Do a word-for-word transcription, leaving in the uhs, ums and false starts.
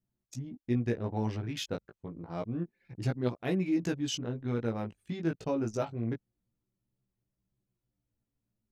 die in der Orangerie stattgefunden haben. Ich habe mir auch einige Interviews schon angehört, da waren viele tolle Sachen mit